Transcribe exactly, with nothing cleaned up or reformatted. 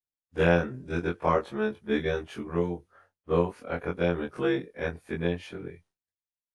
Then the department began to grow both academically and financially.